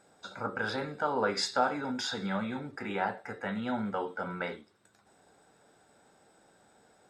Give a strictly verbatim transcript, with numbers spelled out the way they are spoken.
Representa la història d'un senyor i un criat que tenia un deute amb ell.